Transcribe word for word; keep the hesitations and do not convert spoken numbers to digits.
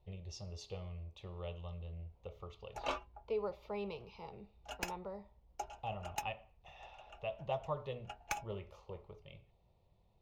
need to send a stone to Redland in the first place. They were framing him, remember? I don't know. I that that part didn't really click with me.